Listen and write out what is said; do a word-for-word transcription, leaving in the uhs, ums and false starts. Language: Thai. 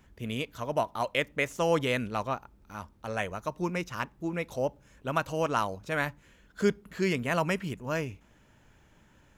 ทีนี้เขาก็บอกเอาเอสเปรสโซ่เย็นเราก็อ้าวอะไรวะก็พูดไม่ชัดพูดไม่ครบแล้วมาโทษเราใช่ไหมคือคืออย่างเงี้ยเราไม่ผิดเว้ย